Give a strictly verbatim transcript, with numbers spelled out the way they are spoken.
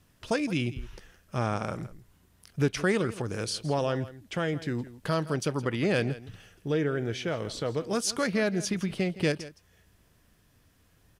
play the uh, the trailer for this while I'm trying to conference everybody in later in the show. So, but let's go ahead and see if we can't get